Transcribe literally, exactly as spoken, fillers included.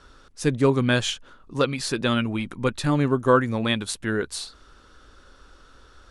Said Gilgamesh, "Let me sit down and weep, but tell me regarding the land of spirits."